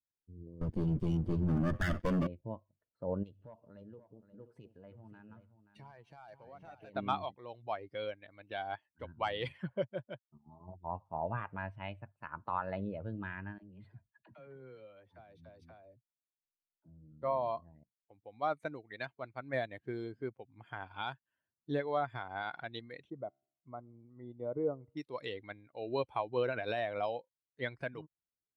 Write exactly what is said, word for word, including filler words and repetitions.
จริงจริงจริงหนูตาเป็นไอ้พวกโซนิกพวกอะไรลูกลูกศิษย์อะไรพวกนั้นเนาะใช่ใช่เพราะว่าถ้าจะมาออกลงบ่อยเกินเนี่ยมันจะจบไวอ๋อขอขอวาดมาใช้สักสามตอนอะไรเงี้ยเพิ่งมานะอย่างเงี้ยเออใช่ใช่ใช่ก็ผมผมว่าสนุกดีนะวันพันแมนเนี่ยคือคือผมหาเรียกว่าหาอนิเมะที่แบบมันมีเนื้อเรื่องที่ตัวเอกมันโอเวอร์พาวเวอร์ตั้งแต่แรกแล้วยังสนุก